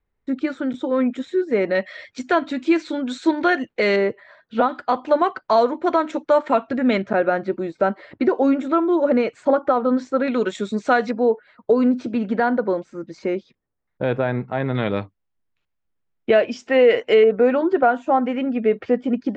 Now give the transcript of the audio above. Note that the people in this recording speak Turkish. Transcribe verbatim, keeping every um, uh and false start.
Türkiye sunucusu oyuncusuyuz ya yine. Cidden Türkiye sunucusunda e, rank atlamak Avrupa'dan çok daha farklı bir mental bence bu yüzden. Bir de oyuncuların bu hani salak davranışlarıyla uğraşıyorsun. Sadece bu oyun içi bilgiden de bağımsız bir şey. Evet, aynen, aynen öyle. Ya işte e, böyle olunca ben şu an dediğim gibi Platin ikide